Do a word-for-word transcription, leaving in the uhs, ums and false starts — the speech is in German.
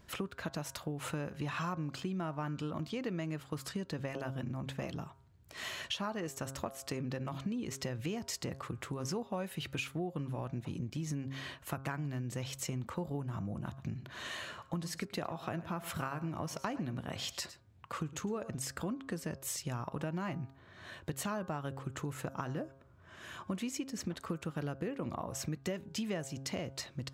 Flutkatastrophe, wir haben Klimawandel und jede Menge frustrierte Wählerinnen und Wähler. Schade ist das trotzdem, denn noch nie ist der Wert der Kultur so häufig beschworen worden wie in diesen vergangenen sechzehn Corona-Monaten. Und es gibt ja auch ein paar Fragen aus eigenem Recht. Kultur ins Grundgesetz, ja oder nein? Bezahlbare Kultur für alle? Und wie sieht es mit kultureller Bildung aus, mit der Diversität, mit